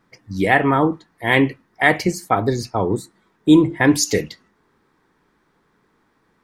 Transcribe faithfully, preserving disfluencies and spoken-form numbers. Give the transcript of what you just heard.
Yarmouth and at his father's house in Hampstead.